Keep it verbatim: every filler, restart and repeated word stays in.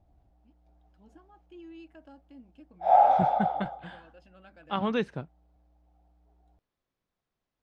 戸ざまっていう言い方って結構難しい私の中で。あ、本当ですか？